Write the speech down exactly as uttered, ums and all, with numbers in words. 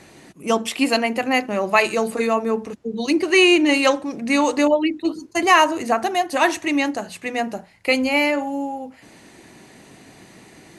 Ele pesquisa na internet, não é? Ele vai, ele foi ao meu perfil do LinkedIn, e ele com- deu, deu ali tudo detalhado, exatamente. Olha, experimenta, experimenta. Quem é o